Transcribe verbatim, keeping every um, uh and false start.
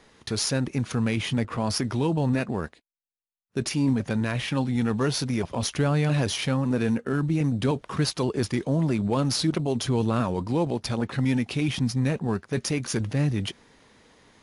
to send information across a global network. The team at the National University of Australia has shown that an erbium-doped crystal is the only one suitable to allow a global telecommunications network that takes advantage